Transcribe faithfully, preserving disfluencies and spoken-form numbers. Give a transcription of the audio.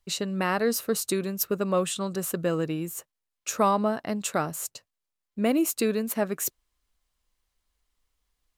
matters for students with emotional disabilities, trauma, and trust. Many students have experienced